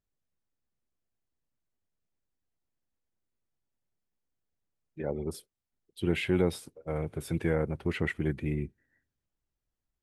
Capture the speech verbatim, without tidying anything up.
Ja, also das, was du das schilderst, äh, das sind ja Naturschauspiele, die